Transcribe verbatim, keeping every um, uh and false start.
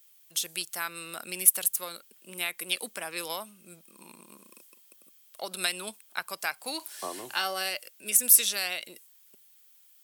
že by tam ministerstvo nejak neupravilo odmenu ako takú, áno. Ale myslím si, že